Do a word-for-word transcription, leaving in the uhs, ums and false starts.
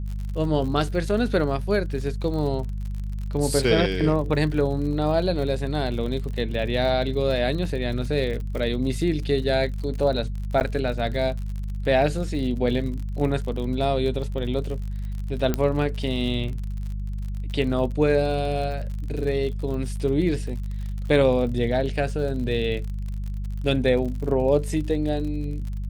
como más personas, pero más fuertes. Es como, como personas sí. que no, por ejemplo, una bala no le hace nada. Lo único que le haría algo de daño sería, no sé, por ahí un misil que ya con todas las partes las haga pedazos y vuelen unas por un lado y otras por el otro. De tal forma que, que no pueda reconstruirse. Pero llega el caso donde, donde robots sí tengan